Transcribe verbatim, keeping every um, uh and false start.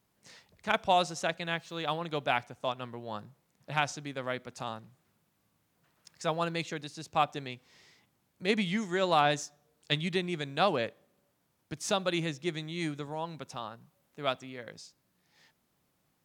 Can I pause a second, actually? I want to go back to thought number one. It has to be the right baton. Because I want to make sure this just popped in me. Maybe you realize, and you didn't even know it, but somebody has given you the wrong baton throughout the years.